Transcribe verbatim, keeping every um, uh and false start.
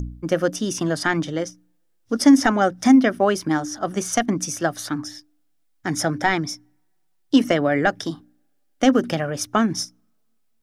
devotees in Los Angeles would send Samuel tender voicemails of the seventies love songs. And sometimes, if they were lucky, they would get a response.